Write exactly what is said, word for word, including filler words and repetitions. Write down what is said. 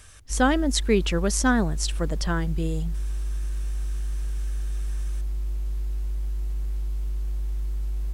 Simon Screecher was silenced for the time being.